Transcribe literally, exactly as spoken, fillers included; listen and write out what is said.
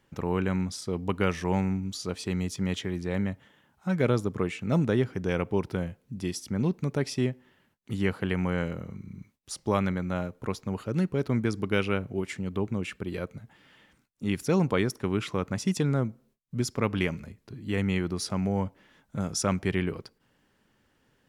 контролем, с багажом, со всеми этими очередями. А гораздо проще. Нам доехать до аэропорта десять минут на такси. Ехали мы с планами на просто на выходные, поэтому без багажа. Очень удобно, очень приятно. И в целом поездка вышла относительно беспроблемной. Я имею в виду само, сам перелет.